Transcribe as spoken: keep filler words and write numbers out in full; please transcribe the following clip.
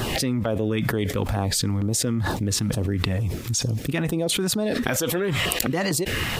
Sing by the late, great Bill Paxton. We miss him. Miss him every day. So, you got anything else for this minute? That's it for me. That is it.